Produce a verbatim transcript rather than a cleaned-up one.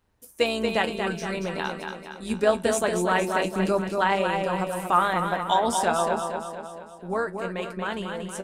thing that you're dreaming of. You build this like life that you can go play and go have fun, but also work and make money and